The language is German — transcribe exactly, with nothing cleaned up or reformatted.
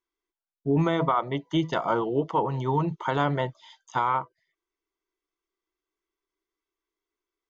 Hummel war Mitglied der Europa-Union Parlamentarischen